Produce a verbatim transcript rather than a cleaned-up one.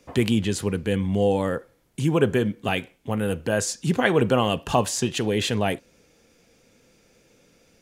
Big E just would have been more, he would have been like one of the best. He probably would have been on a Puff situation like